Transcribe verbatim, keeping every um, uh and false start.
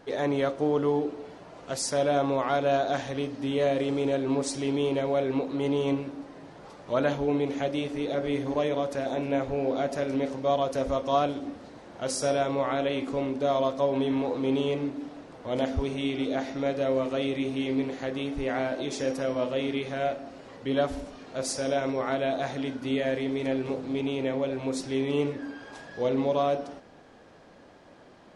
أن يقولوا السلام على أهل الديار من المسلمين والمؤمنين. وله من حديث أبي هريرة أنه أتى المقبرة فقال السلام عليكم دار قوم مؤمنين، ونحوه لأحمد وغيره من حديث عائشة وغيرها بلفظ السلام على أهل الديار من المؤمنين والمسلمين، والمراد